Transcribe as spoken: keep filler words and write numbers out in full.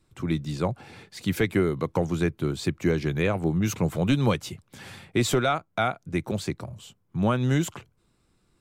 tous les dix ans, ce qui fait que bah, quand vous êtes septuagénaire, vos muscles ont fondu de moitié. Et cela a des conséquences. Moins de muscles,